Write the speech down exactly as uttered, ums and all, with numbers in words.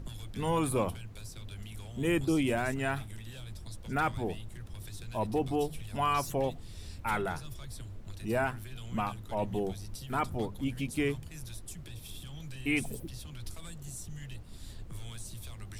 n'ụzọ na-edoghị anya napụ ọbụbụ nwaafọ ala ya ma ọ bụ napụ ikike